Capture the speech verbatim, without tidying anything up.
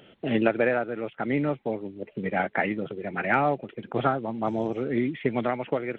en las veredas de los caminos, pues hubiera caído, se hubiera mareado, cualquier cosa. Vamos, y si encontramos cualquier